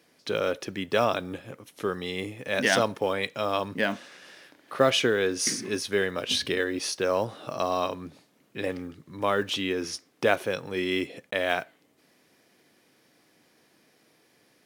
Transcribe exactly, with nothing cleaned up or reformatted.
uh, to be done for me at yeah. some point. Um, yeah. Crusher is, is very much scary still. Um, and Margie is definitely at